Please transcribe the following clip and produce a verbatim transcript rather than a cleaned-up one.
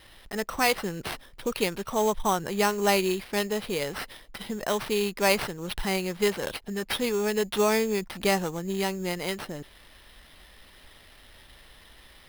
An acquaintance took him to call upon a young lady friend of his to whom Elsie Grayson was paying a visit, and the two were in the drawing-room together when the young men entered.